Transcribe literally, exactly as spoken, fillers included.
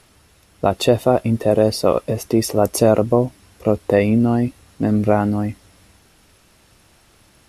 La ĉefa intereso estis la cerbo, proteinoj, membranoj.